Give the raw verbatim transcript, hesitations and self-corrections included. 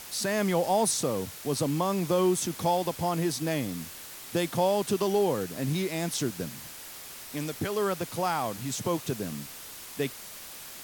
Samuel also was among those who called upon his name. They called to the Lord, and he answered them. In the pillar of the cloud he spoke to them. They